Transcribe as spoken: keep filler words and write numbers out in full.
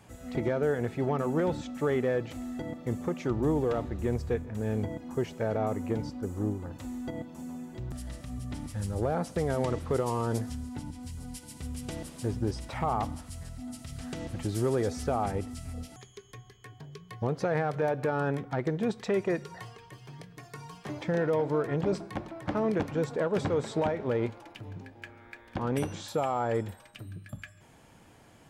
together, and if you want a real straight edge, you can put your ruler up against it and then push that out against the ruler. And the last thing I want to put on is this top, which is really a side. Once I have that done, I can just take it, turn it over, and just pound it just ever so slightly on each side